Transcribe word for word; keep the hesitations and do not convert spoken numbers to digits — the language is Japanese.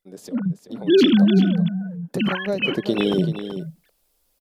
ですよ、日本チートって考えたときに